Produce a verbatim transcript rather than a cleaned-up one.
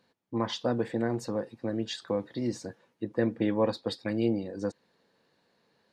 Масштабы финансово-экономического кризиса и темпы его распространения заставляют